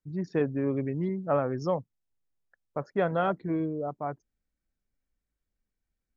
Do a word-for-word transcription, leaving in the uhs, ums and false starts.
Je dis, c'est de revenir à la raison. Parce qu'il y en a que, à partir